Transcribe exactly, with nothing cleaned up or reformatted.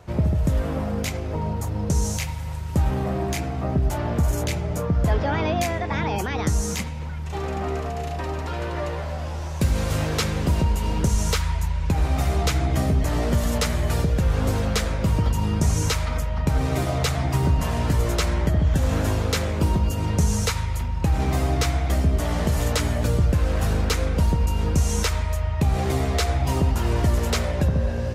Tưởng chiều nay lấy đất đá để mai nhỉ?